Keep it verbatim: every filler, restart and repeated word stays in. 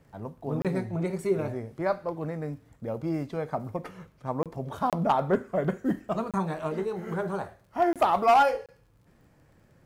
อ่ะรบกวนมึงเรียกมึงเรียกแท็กซี่เลยพี่ครับรบกวนนิดนึงเดี๋ยวพี่ช่วยขับรถขับรถผมข้ามด่านไปหน่อยได้ไหมแล้วมันทำไงเออนี่มึงให้เท่าไหร่ให้สามร้อย